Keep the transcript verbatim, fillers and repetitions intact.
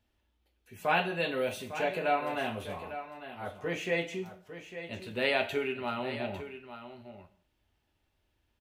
If you find it interesting, find check it, it out on Amazon. Check it out on Amazon. I appreciate you. I appreciate and you. Today I tooted my own horn. I tooted my own horn.